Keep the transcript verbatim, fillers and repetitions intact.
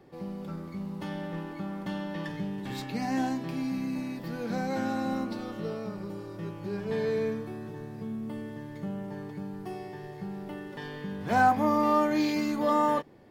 Just can't keep the hands of love at bay. Memory won't